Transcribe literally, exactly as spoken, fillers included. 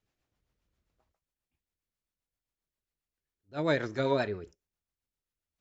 Давай разговаривать.